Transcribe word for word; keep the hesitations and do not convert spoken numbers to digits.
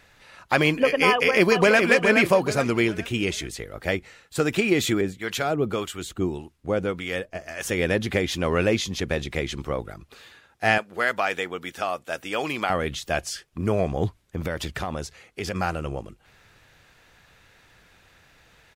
I mean, Look, now, it, it, well, let, let, let me focus on the real, the key issues here, okay? So the key issue is your child will go to a school where there'll be, a, a, say, an education or relationship education program, uh, whereby they will be taught that the only marriage that's normal, inverted commas, is a man and a woman.